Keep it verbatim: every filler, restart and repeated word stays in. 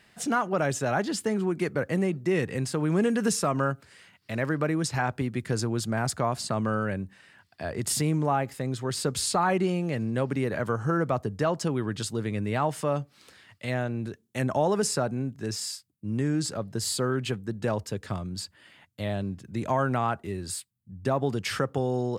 That's not what I said. I just things would get better. And they did. And so we went into the summer and everybody was happy because it was mask off summer. And uh, it seemed like things were subsiding and nobody had ever heard about the Delta. We were just living in the Alpha. And, and all of a sudden, this news of the surge of the Delta comes and the R naught is double to triple